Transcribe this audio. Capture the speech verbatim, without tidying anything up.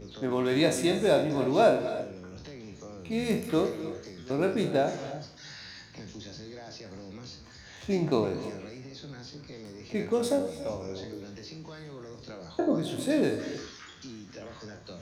me volvería siempre al mismo lugar. Que esto lo repita cinco veces. ¿Qué cosa? ¿Qué sucede?